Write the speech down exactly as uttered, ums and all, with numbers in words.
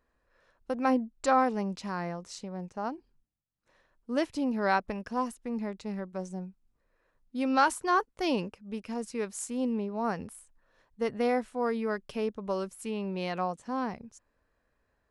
"But my darling child," she went on, lifting her up and clasping her to her bosom, "you must not think, because you have seen me once, that therefore you are capable of seeing me at all times.